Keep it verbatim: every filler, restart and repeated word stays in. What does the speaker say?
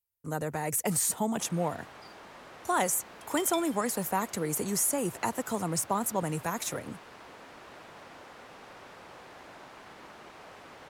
leather bags, and so much more. Plus, Quince only works with factories that use safe, ethical, and responsible manufacturing.